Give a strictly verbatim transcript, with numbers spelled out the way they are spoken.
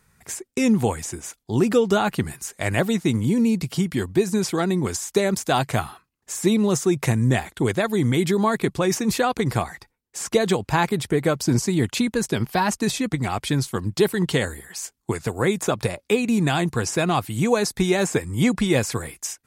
invoices, legal documents, and everything you need to keep your business running with Stamps dot com. Seamlessly connect with every major marketplace and shopping cart. Schedule package pickups and see your cheapest and fastest shipping options from different carriers, with rates up to eighty-nine percent off U S P S and U P S rates.